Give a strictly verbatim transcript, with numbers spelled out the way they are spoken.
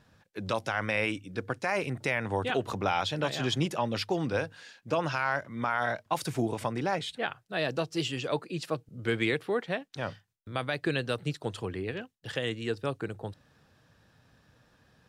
dat daarmee de partij intern wordt ja. opgeblazen. En dat nou, ja. ze dus niet anders konden dan haar maar af te voeren van die lijst. Ja, nou ja, dat is dus ook iets wat beweerd wordt. Hè? Ja. Maar wij kunnen dat niet controleren. Degene die dat wel kunnen controleren.